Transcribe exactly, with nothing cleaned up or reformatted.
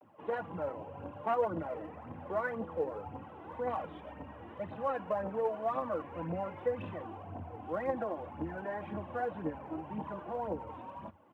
death metal, power metal, grindcore, crust. It's led by Will Romer from Mortician, Randall, the international president from Decomposed,